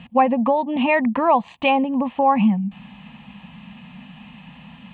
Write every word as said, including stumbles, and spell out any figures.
Why, the golden-haired girl standing before him.